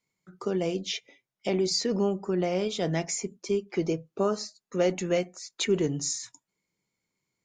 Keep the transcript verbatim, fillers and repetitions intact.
College est le second collège à n'accepter que des Post Graduate Students.